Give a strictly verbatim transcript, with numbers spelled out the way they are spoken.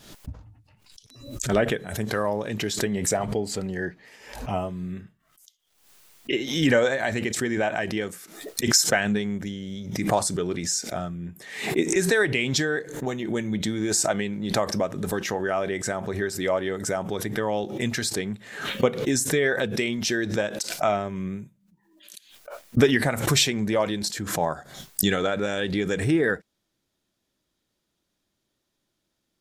I like it. I think they're all interesting examples, and you're, um, you know, I think it's really that idea of expanding the the possibilities. Um, is, is there a danger when you when we do this? I mean, you talked about the, the virtual reality example. Here's the audio example. I think they're all interesting, but is there a danger that um, that you're kind of pushing the audience too far? You know, that, that idea that here.